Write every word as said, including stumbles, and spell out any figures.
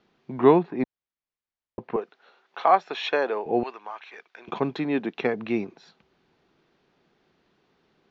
Growth in upward cast a shadow over the market and continued to cap gains.